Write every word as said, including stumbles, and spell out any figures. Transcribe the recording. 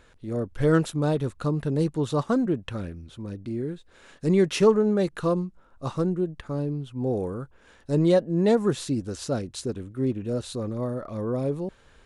Your parents might have come to Naples a hundred times, my dears, and your children may come a hundred times more, and yet never see the sights that have greeted us on our arrival.